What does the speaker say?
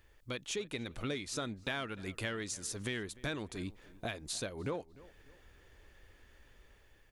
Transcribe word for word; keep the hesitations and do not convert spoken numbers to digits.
But cheeking the police undoubtedly carries the severest penalty, and so it ought.